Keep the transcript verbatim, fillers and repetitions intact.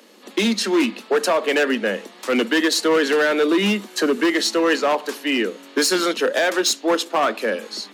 Each week, we're talking everything, from the biggest stories around the league to the biggest stories off the field. This isn't your average sports podcast.